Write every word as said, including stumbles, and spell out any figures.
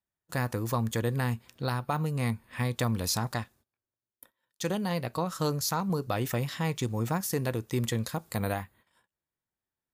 Ca tử vong cho đến nay là ba mươi nghìn hai trăm lẻ sáu ca. Cho đến nay đã có hơn sáu mươi bảy phẩy hai triệu mũi vaccine đã được tiêm trên khắp Canada.